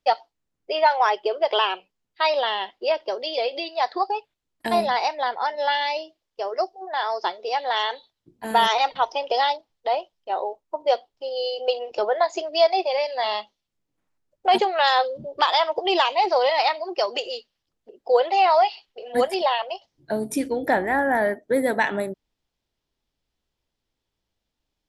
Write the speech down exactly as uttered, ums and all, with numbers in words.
kiểu đi ra ngoài kiếm việc làm, hay là ý là kiểu đi đấy đi nhà thuốc ấy, hay ờ là em làm online, kiểu lúc nào rảnh thì em làm, và ờ em học thêm tiếng Anh. Đấy, kiểu công việc thì mình kiểu vẫn là sinh viên ấy, thế nên là nói chung là bạn em nó cũng đi làm hết rồi, nên là em cũng kiểu bị bị cuốn theo ấy, bị ờ, muốn đi làm ấy. ờ, chị cũng cảm giác là bây giờ bạn mình